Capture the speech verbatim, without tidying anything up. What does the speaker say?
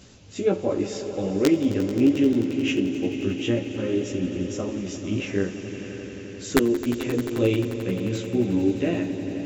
Singapore is already the major location for project financing in Southeast Asia, so it can play a useful role there.